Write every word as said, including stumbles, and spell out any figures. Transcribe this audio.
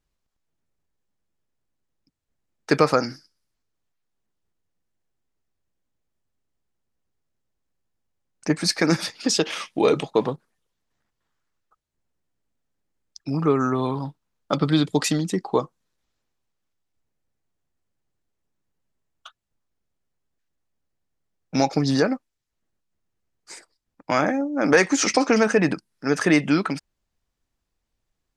T'es pas fan. T'es plus canapé que ciel. Ouais, pourquoi pas. Ouh là là. Un peu plus de proximité, quoi. Moins convivial. Ouais. Bah écoute, je pense que je mettrai les deux. Je mettrai les deux comme